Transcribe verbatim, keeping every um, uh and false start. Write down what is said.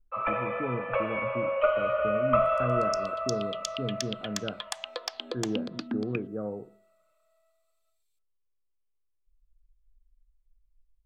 就是电网集网术，小田义参演了电影《电竞暗战》，饰演九尾妖。